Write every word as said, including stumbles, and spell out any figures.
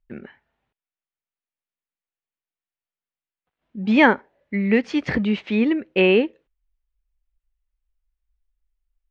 Bien, le titre du film est